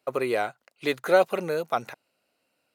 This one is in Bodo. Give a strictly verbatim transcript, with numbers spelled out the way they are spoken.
साब्रैया लिरग्राफोरनो बान्था